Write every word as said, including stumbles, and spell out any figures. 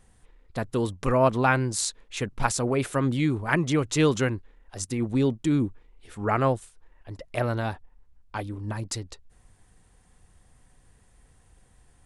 that those broad lands should pass away from you and your children, as they will do if Ranulf and Eleanor are united.